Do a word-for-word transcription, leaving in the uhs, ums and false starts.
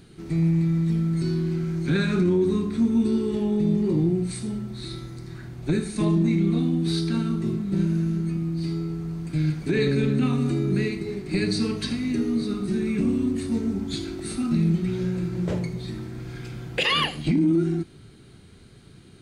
And all the poor old folks, they thought we lost our minds. They could not make heads or tails of the young folks' funny plans. You